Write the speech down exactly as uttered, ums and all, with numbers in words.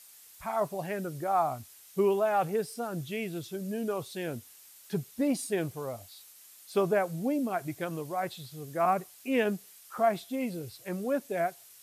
powerful hand of God who allowed His Son, Jesus, who knew no sin, to be sin for us so that we might become the righteousness of God in Christ Jesus. And with that,